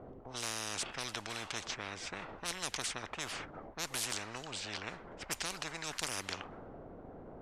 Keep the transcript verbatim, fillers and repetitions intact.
una spirale de boală infecțioasă are aproximativ opt zile, nouă zile, spitalul devine operabil.